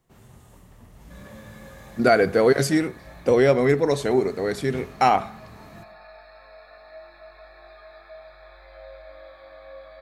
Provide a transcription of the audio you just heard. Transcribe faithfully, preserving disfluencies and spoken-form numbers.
Dale, te voy a decir, te voy a, me voy a ir por lo seguro, te voy a decir A.